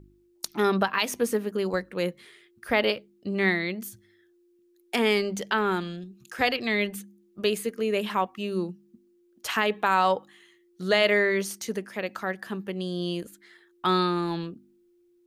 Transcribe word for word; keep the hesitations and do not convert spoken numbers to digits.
Um, but I specifically worked with credit nerds, and um, credit nerds, basically they help you type out letters to the credit card companies, um,